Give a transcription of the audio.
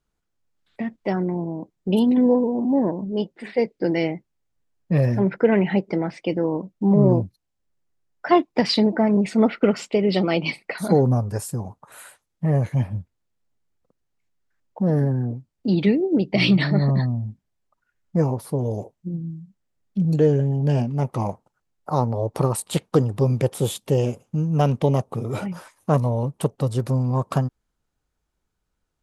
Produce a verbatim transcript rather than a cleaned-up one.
だってあの、リンゴもみっつセットで、ええ、その袋に入ってますけど、もううん、帰った瞬間にその袋捨てるじゃないですか。そうなんですよ。ええ、ええ、いるみたいな。うん、いや、そうん。う。でね、なんか、あの、プラスチックに分別して、なんとなく、はい。あの、ちょっと自分は